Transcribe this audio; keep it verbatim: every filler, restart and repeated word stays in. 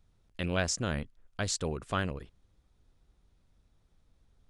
And last night, I stole it finally.